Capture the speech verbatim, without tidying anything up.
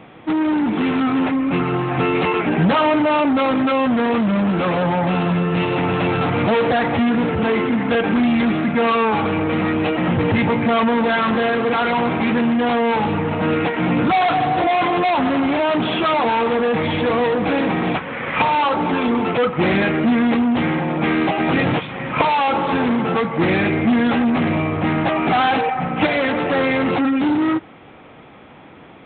No, no, no, no, no, no, no. Go back to the places that we used to go. People come around there that I don't even know. Lost one lonely, I'm sure that it shows it's hard to forget you. It's hard to forget you. I